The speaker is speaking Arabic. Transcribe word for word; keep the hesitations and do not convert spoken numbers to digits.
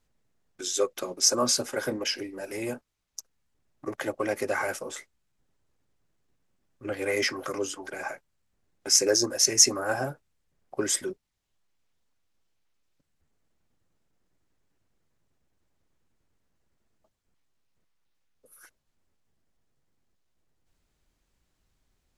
بالظبط اه، بس انا اصلا الفراخ المشوية المقلية ممكن اكلها كده حاف اصلا، من غير عيش من غير رز من غير اي حاجة. بس لازم اساسي معاها كول سلو.